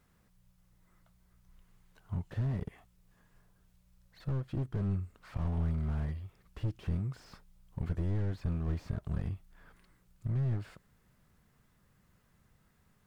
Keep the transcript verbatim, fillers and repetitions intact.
Okay, so if you've been following my teachings over the years and recently, you may have